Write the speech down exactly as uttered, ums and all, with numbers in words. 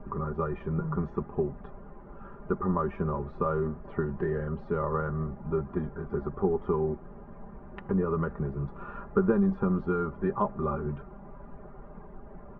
organisation that can support the promotion of, so through D M, C R M, the, if there's a portal, any other mechanisms. But then in terms of the upload,